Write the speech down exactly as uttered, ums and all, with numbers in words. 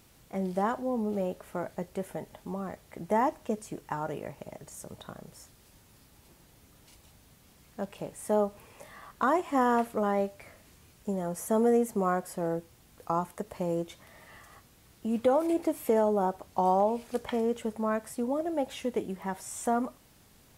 And that will make for a different mark. That gets you out of your head sometimes. Okay, so I have like, you know, some of these marks are off the page. You don't need to fill up all the page with marks. You want to make sure that you have some